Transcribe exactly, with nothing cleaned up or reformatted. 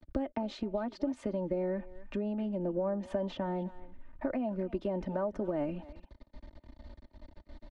But as she watched him sitting there, dreaming in the warm sunshine, her anger began to melt away.